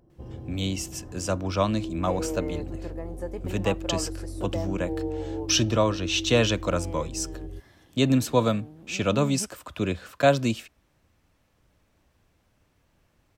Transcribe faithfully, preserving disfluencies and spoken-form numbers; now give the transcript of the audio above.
Miejsc zaburzonych i mało stabilnych, wydepczysk, podwórek, przydroży, ścieżek oraz boisk. Jednym słowem, środowisk, w których w każdej chwili